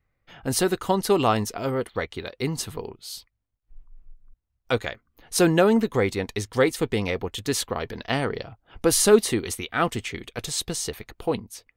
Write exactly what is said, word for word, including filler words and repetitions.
and so the contour lines are at regular intervals. Okay, so knowing the gradient is great for being able to describe an area, but so too is the altitude at a specific point.